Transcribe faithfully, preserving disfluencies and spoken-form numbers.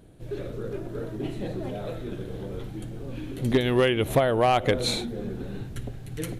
I'm getting ready to fire rockets.